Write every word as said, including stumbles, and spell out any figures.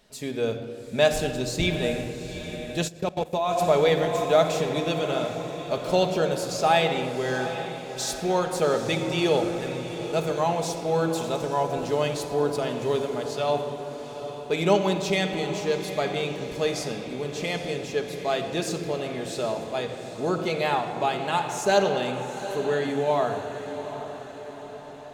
To the message this evening, just a couple thoughts by way of introduction. We live in a, a culture and a society where sports are a big deal, and nothing wrong with sports. There's nothing wrong with enjoying sports. I enjoy them myself. But you don't win championships by being complacent. You win championships by disciplining yourself, by working out, by not settling for where you are.